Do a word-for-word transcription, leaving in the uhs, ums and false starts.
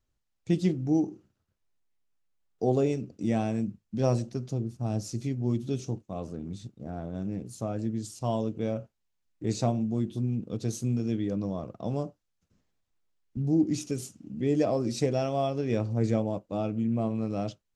Peki bu olayın yani birazcık da tabii felsefi boyutu da çok fazlaymış. Yani hani sadece bir sağlık veya yaşam boyutunun ötesinde de bir yanı var. Ama bu işte s- belli al- şeyler vardır ya, hacamatlar bilmem neler.